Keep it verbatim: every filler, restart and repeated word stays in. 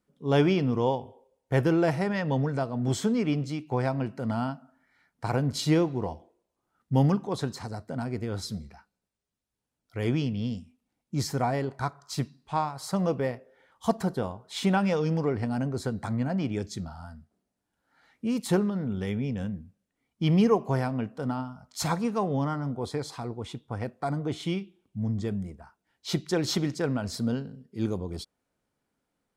레위인으로 베들레헴에 머물다가 무슨 일인지 고향을 떠나 다른 지역으로 머물 곳을 찾아 떠나게 되었습니다. 레위인이 이스라엘 각 지파 성읍에 흩어져 신앙의 의무를 행하는 것은 당연한 일이었지만 이 젊은 레위인은 임의로 고향을 떠나 자기가 원하는 곳에 살고 싶어 했다는 것이 문제입니다. 십 절 십일 절 말씀을 읽어보겠습니다.